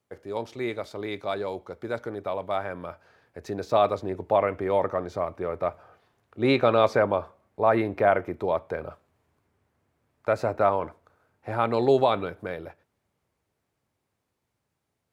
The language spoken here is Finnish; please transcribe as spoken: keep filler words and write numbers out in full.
Onko liigassa liikaa joukkoja, pitäisikö niitä olla vähemmän, että sinne saataisiin niinku parempia organisaatioita. Liigan asema lajin kärkituotteena. Tässä tämä on. Hehän on luvannut meille.